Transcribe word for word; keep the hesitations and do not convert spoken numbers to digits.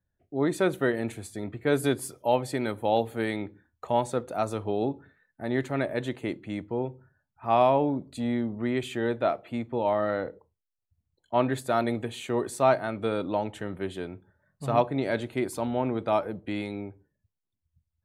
What you said is very interesting because it's obviously an evolving concept as a whole, and you're trying to educate people. How do you reassure that people are understanding the short sight and the long-term vision? So mm-hmm. how can you educate someone without it being